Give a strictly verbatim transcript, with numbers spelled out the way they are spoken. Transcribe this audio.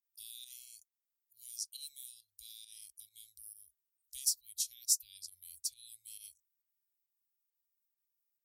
I was emailed by a member basically chastising me, telling me